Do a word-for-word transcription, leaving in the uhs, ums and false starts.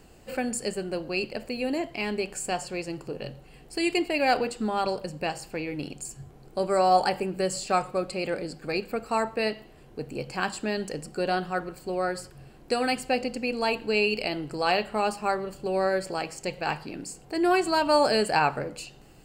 The difference is in the weight of the unit and the accessories included, so you can figure out which model is best for your needs. Overall, I think this Shark rotator is great for carpet. With the attachment, it's good on hardwood floors. Don't expect it to be lightweight and glide across hardwood floors like stick vacuums. The noise level is average.